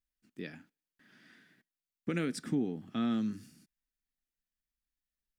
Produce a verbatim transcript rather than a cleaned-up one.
yeah. But no, it's cool. Um,